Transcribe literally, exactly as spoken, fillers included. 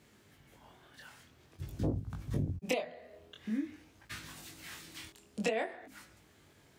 There. Hmm? There.